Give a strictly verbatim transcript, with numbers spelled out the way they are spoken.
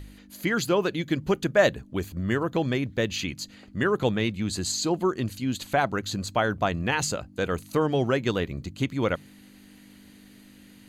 Fears, though, that you can put to bed with Miracle Made bed sheets. Miracle Made uses silver-infused fabrics inspired by NASA that are thermoregulating to keep you at a